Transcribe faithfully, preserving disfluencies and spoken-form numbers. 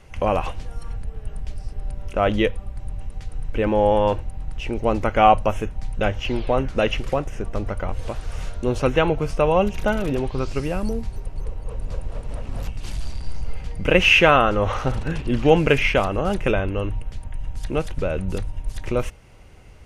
Voilà. Dai. Apriamo cinquanta k. Dai, cinquanta, dai, cinquanta, settanta k. Non saltiamo questa volta. Vediamo cosa troviamo. Bresciano. Il buon Bresciano. Anche Lennon. Not bad. Class